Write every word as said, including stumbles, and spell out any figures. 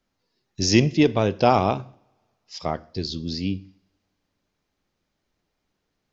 Sind wir bald da? fragte Susi.